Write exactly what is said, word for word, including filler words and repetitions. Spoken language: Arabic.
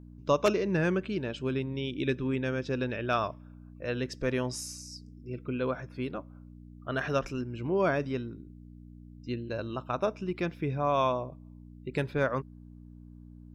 الداتا لانها ما كايناش. ولاني الا دوينا مثلا على الاكسبيريونس ديال كل واحد فينا، انا حضرت المجموعه ديال ديال اللقطات اللي كان فيها اللي كان فيها